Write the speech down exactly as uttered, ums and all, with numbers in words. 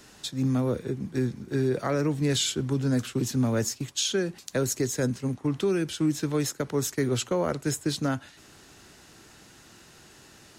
czyli małe, ale również budynek przy ulicy Małeckich trzy, Ełskie Centrum Kultury przy ulicy Wojska Polskiego, Szkoła Artystyczna.